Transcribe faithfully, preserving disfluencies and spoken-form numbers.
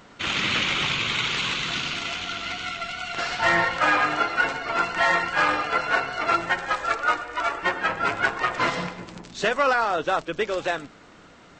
Several hours after Biggles and